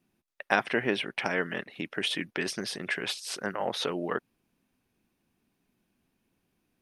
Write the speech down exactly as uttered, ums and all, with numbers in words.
After his retirement, he pursued business interests and also worked